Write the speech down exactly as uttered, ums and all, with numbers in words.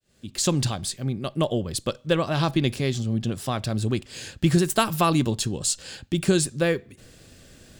week. Sometimes, I mean, not, not always, but there, are, there have been occasions when we've done it five times a week because it's that valuable to us. Because they,